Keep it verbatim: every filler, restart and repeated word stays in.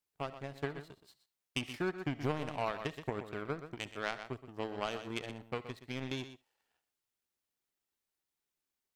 podcast services. Be sure to join our Discord server to interact with the lively and focused community.